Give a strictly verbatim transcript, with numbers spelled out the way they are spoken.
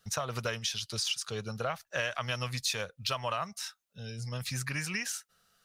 ale wydaje mi się, że to jest wszystko jeden draft, a mianowicie Ja Morant z Memphis Grizzlies,